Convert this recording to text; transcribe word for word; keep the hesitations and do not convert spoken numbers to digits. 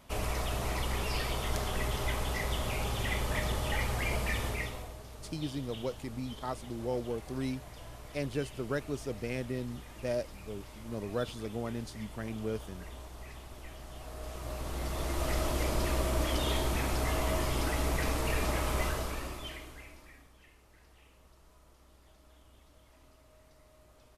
Teasing of what could be possibly World War Three, and just the reckless abandon that the you know the Russians are going into Ukraine with. And